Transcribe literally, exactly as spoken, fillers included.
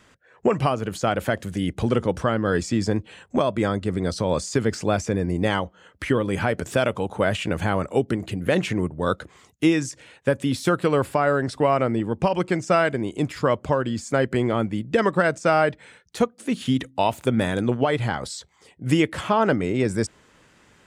One positive side effect of the political primary season, well beyond giving us all a civics lesson in the now purely hypothetical question of how an open convention would work, is that the circular firing squad on the Republican side and the intra-party sniping on the Democrat side took the heat off the man in the White House. The economy, as this